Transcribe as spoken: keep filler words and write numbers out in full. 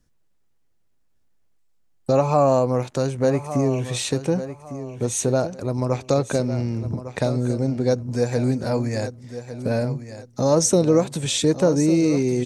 صراحة ما رحتهاش بقالي كتير في الشتاء. بس لا، لما رحتها كان كانوا يومين بجد حلوين قوي يعني. فاهم. انا اصلا اللي رحت في الشتاء دي